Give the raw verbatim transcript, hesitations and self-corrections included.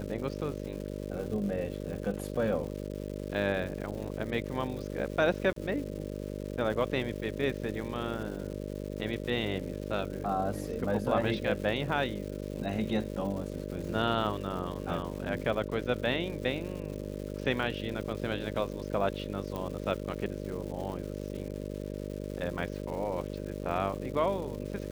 É bem gostosinho. Ela é do México, ela canta espanhol. É, é, um, é meio que uma música, parece que é meio, sei lá, igual tem M P B, seria uma M P M, sabe? Ah, sim, mas popularmente é, que é bem raiz. Assim. Não é reggaeton, essas coisas? Não, não, não. Ah, é aquela coisa bem, bem que você imagina quando você imagina aquelas músicas latinas zona, sabe? Com aqueles violões, assim, é, mais fortes e tal. Igual, não sei se